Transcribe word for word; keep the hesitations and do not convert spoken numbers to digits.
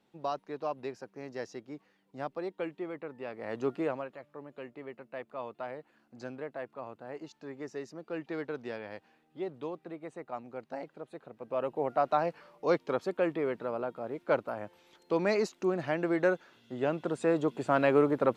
बात करें तो आप देख सकते हैं जैसे कि यहाँ पर एक कल्टीवेटर दिया गया है, जो कि हमारे ट्रैक्टर में कल्टीवेटर टाइप का होता है, जनरेटर टाइप का होता है। इस तरीके से इसमें कल्टीवेटर दिया गया है। ये दो तरीके से काम करता है, एक तरफ से खरपतवारों को हटाता है और एक तरफ से कल्टीवेटर वाला कार्य करता है। तो मैं इस टू इन हैंड वीडर यंत्र से जो किसान एग्रो की तरफ